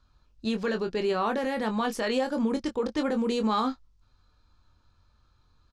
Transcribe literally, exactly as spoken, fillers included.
இவ்வளவு பெரிய ஆர்டரை நம்மால் சரியாக முடித்து கொடுத்து விட முடியுமா?